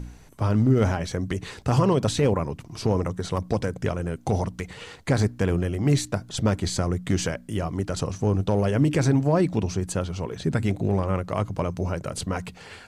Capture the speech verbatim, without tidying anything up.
vähän myöhäisempi, tai Hanoita seurannut Suomi Rockin sellainen potentiaalinen kohortti käsittelyyn, eli mistä Smackissa oli kyse ja mitä se olisi voinut olla, ja mikä sen vaikutus itse asiassa oli. Sitäkin kuullaan ainakaan aika paljon puheita, että Smack